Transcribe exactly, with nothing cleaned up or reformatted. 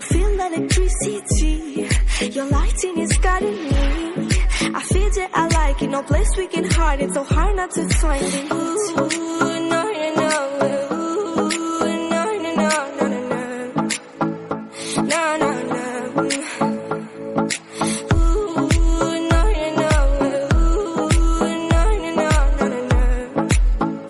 Feel electricity, your lighting is guiding me. I feel that I like it, no place we can hide it, so hard not to find it. Ooh, no, no, no, ooh, no, no, no, no, no, no, no, no. Ooh, no, no, no, ooh, no, no, no, no, no,